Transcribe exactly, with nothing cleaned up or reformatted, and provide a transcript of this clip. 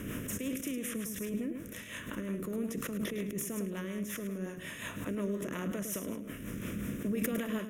speak to you from Sweden. I'm going to conclude with some lines from a, an old ABBA song. We gotta have